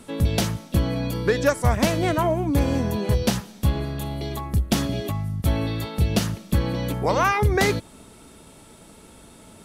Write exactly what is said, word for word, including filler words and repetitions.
They just are hanging on me. Well, I'll make